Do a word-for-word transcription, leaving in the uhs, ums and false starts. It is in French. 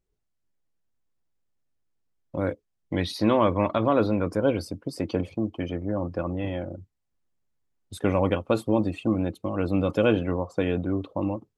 Ouais. Mais sinon, avant, avant la zone d'intérêt, je sais plus c'est quel film que j'ai vu en dernier, euh, parce que j'en regarde pas souvent des films, honnêtement. La zone d'intérêt, j'ai dû voir ça il y a deux ou trois mois.